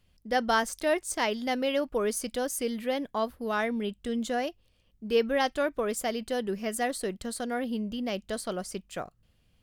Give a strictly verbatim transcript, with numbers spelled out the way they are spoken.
The bastard child নামেৰেও পৰিচিত children of war Mrityunjay দেৱৰাটৰ পৰিচালিত দুহেজাৰ চৈধ্য চনৰ হিন্দী নাট্য চলচ্চিত্ৰ।